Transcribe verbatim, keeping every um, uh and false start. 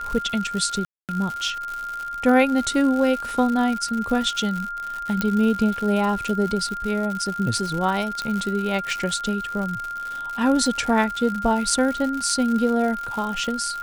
which interested me much. During the two wakeful nights in question, and immediately after the disappearance of Missus Wyatt into the extra stateroom, I was attracted by certain singular, cautious,